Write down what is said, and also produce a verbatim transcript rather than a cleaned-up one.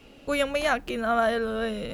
กูยังไม่อยากกินอะไรเลย